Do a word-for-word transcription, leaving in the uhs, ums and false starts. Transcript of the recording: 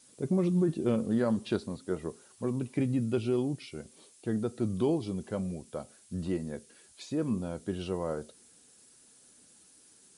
Так может быть, э, я вам честно скажу, может быть, кредит даже лучше, когда ты должен кому-то денег. Всем э, переживают